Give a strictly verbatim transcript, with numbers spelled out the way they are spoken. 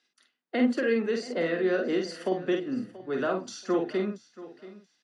Entering this area is forbidden without stroking